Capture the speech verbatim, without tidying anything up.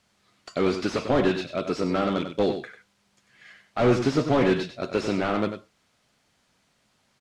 I was disappointed at this inanimate bulk. I was disappointed at this inanimate